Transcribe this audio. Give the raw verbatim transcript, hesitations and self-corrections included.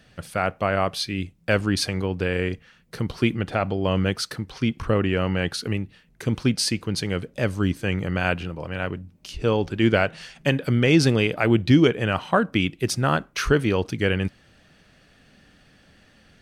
a fat biopsy every single day, complete metabolomics, complete proteomics. I mean, complete sequencing of everything imaginable. I mean, I would kill to do that. And amazingly, I would do it in a heartbeat. It's not trivial to get an